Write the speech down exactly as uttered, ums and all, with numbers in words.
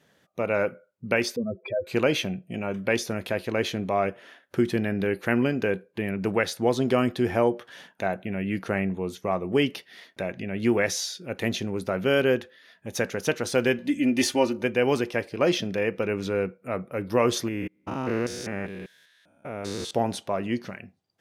but uh, based on a calculation, you know, based on a calculation by Putin and the Kremlin that, you know, the West wasn't going to help, that, you know, Ukraine was rather weak, that, you know, U S attention was diverted, et cetera, et cetera. So that in this was that there was a calculation there, but it was a, a, a grossly uh, response by Ukraine.